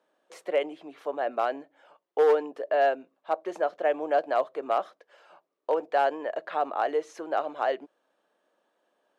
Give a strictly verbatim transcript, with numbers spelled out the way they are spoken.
Jetzt trenne ich mich von meinem Mann und ähm, habe das nach drei Monaten auch gemacht. Und dann kam alles so nach einem halben